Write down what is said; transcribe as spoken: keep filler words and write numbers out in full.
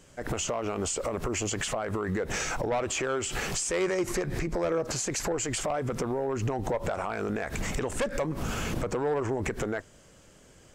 Back massage on a, on a person six five, very good. A lot of chairs say they fit people that are up to six four, six five, but the rollers don't go up that high on the neck. It'll fit them, but the rollers won't get the neck.